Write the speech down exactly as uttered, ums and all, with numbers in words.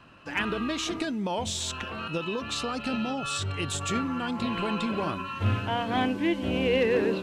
And a Michigan mosque that looks like a mosque. It's June nineteen twenty-one. A hundred years.